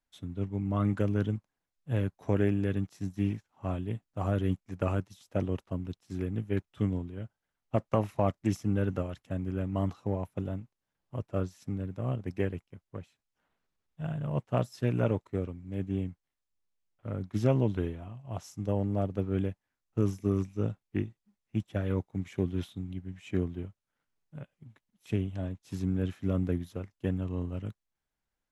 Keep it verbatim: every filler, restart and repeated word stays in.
Bu mangaların e, Korelilerin çizdiği hali daha renkli, daha dijital ortamda çizileni webtoon oluyor. Hatta farklı isimleri de var. Kendileri manhwa falan, o tarz isimleri de var da gerek yok, boş. Yani o tarz şeyler okuyorum, ne diyeyim. Ee, güzel oluyor ya. Aslında onlar da böyle hızlı hızlı bir hikaye okumuş oluyorsun gibi bir şey oluyor. Ee, şey yani çizimleri falan da güzel genel olarak.